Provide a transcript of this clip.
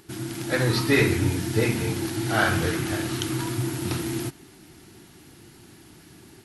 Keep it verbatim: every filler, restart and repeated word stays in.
And still he is thinking, I'm very happy.